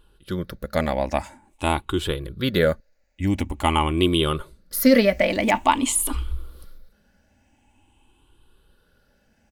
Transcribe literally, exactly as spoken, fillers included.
YouTube-kanavalta tämä kyseinen video. YouTube-kanavan nimi on Syrjäteillä Japanissa.